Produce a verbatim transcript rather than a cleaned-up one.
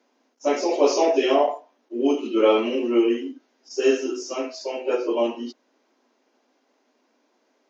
cinq cent soixante et un route de la Mongerie, seize cinq cent quatre-vingt-dix.